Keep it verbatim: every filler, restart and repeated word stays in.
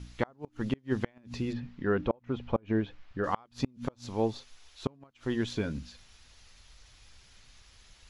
God will forgive your vanities, your adulterous pleasures, your obscene festivals, so much for your sins.